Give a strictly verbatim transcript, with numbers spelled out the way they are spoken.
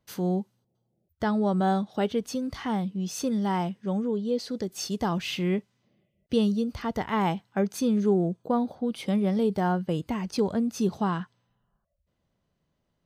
福。当我们怀着惊叹与信赖融入耶稣的祈祷时，便因他的爱而进入关乎全人类的伟大救恩计划。